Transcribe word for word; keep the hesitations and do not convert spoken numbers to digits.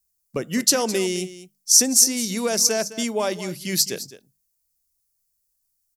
But you tell me Cincy, U S F, B Y U, Houston.